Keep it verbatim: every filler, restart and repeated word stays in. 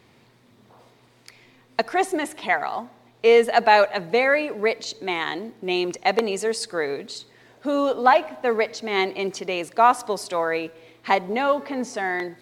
A Christmas Carol is about a very rich man named Ebenezer Scrooge, who, like the rich man in today's gospel story, had no concern